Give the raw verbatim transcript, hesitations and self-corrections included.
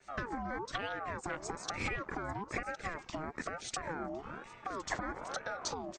Time is access vehicle, pivot half cube, close to home. B twelve to eighteen.